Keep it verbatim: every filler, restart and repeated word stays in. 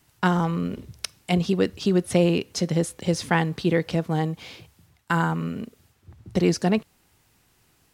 um, and he would he would say to his his friend Peter Kivlin um, that he was going to